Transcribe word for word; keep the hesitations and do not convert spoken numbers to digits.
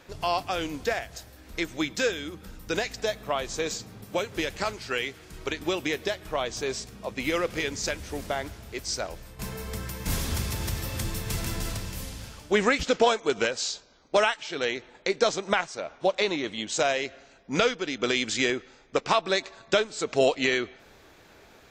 our own debt. If we do, the next debt crisis won't be a country, but it will be a debt crisis of the European Central Bank itself. We've reached a point with this where actually it doesn't matter what any of you say. Nobody believes you. The public don't support you.